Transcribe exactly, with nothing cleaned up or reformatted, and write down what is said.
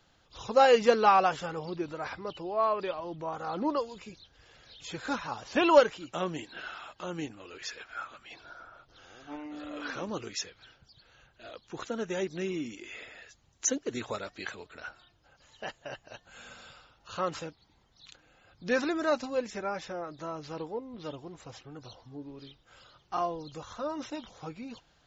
خدای جل علا شانه دې د رحمت واوري او بارانونه وکړي چې ښه حاصل ورکړي. امین امین مولوي صاحب امین. ښه مولوي صاحب پوښتنه دې عیب نه وي څنګه دې خورا پیښه وکړه؟ خان صاحب دې زلمې راته وویل چې راشه دا زرغون زرغون فصلونه به هم وګوري او د خان صاحب خوږې